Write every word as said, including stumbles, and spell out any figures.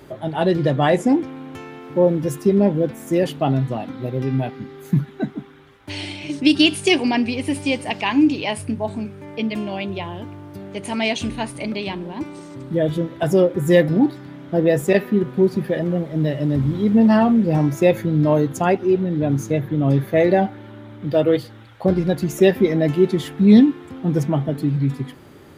an alle, die dabei sind. Und das Thema wird sehr spannend sein, werdet ihr merken. Wie geht's dir, Roman? Wie ist es dir jetzt ergangen, die ersten Wochen in dem neuen Jahr? Jetzt haben wir ja schon fast Ende Januar. Ja, also sehr gut, weil wir sehr viele positive Veränderungen in der Energieebene haben. Wir haben sehr viele neue Zeitebenen, wir haben sehr viele neue Felder. Und dadurch konnte ich natürlich sehr viel energetisch spielen. Und das macht natürlich richtig Spaß.